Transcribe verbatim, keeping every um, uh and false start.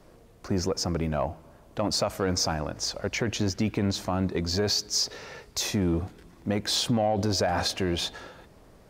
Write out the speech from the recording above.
please let somebody know. Don't suffer in silence. Our church's Deacons Fund exists to make small disasters